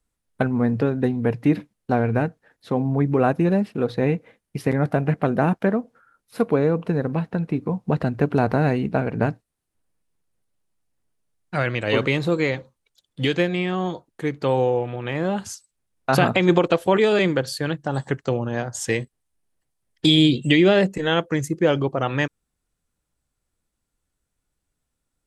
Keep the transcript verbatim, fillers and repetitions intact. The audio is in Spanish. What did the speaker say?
al momento de invertir, la verdad, son muy volátiles, lo sé, y sé que no están respaldadas, pero se puede obtener bastantico, bastante plata de ahí, la verdad. A ver, mira, yo Por- pienso que yo he tenido criptomonedas. O sea, Ajá, en mi portafolio de inversión están las criptomonedas, sí. Y yo iba a destinar al principio algo para memes.